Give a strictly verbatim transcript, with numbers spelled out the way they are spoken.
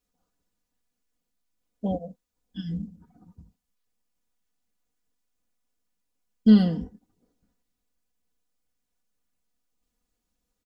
어, 음, 음,